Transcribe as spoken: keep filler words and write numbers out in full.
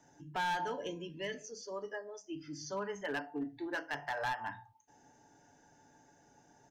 participado en diversos órganos difusores de la cultura catalana.